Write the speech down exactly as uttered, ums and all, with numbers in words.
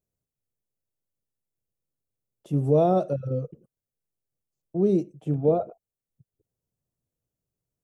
Tu vois, euh, oui, tu vois,